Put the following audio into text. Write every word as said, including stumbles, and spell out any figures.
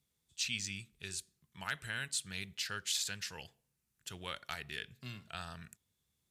cheesy is my parents made church central to what I did. Mm. Um,